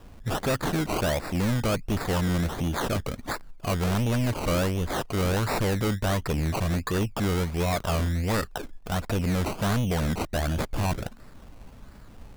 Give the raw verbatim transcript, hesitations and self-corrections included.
The structure itself loomed up before me in a few seconds, a rambling affray of square-shouldered balconies and a great deal of wrought iron work, after the most flamboyant Spanish pattern.